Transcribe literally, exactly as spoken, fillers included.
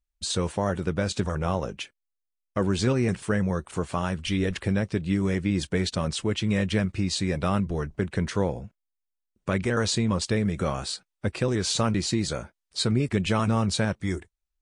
So far to the best of our knowledge. A resilient framework for five G edge-connected U A Vs based on switching edge M P C and onboard P I D control. By Gerasimos Tamigos, Achilles Sandisiza, Samika Janan Satbut.